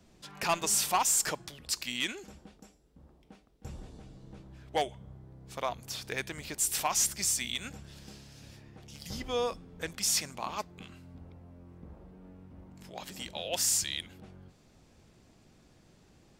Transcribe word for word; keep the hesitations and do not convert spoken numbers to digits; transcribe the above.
Kann das Fass kaputt gehen? Wow. Verdammt, der hätte mich jetzt fast gesehen. Lieber ein bisschen warten. Boah, wie die aussehen.